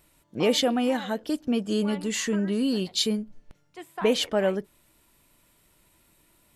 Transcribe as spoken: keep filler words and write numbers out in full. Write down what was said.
yaşamayı hak etmediğini düşündüğü için beş paralık